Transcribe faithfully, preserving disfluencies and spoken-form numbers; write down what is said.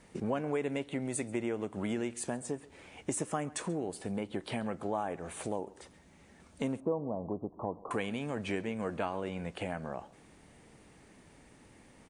One way to make your music video look really expensive is to find tools to make your camera glide or float. In film language, it's called craning or jibbing or dollying the camera.